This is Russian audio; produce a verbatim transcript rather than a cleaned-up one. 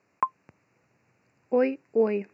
ой ой